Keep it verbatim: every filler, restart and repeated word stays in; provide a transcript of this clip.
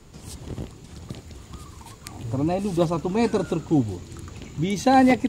Karena ini udah satu meter terkubur. Bisanya kita